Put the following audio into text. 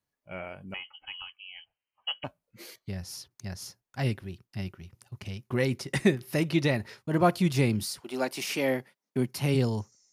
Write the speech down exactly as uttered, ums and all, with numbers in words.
uh, Yes, yes. I agree. I agree. Okay, great. Thank you, Dan. What about you, James? Would you like to share your tale